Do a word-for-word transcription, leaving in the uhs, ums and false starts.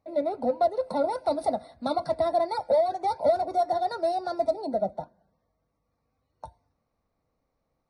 නේ ගොම්බදට කවුරුත් අමසන මම කතා කරන්නේ ඕන දෙයක් ඕන කුදයක් ගහගෙන මේ මම මෙතනින් ඉඳගත්තා